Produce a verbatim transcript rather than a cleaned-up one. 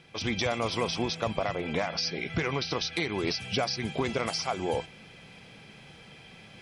Los villanos los buscan para vengarse, pero nuestros héroes ya se encuentran a salvo.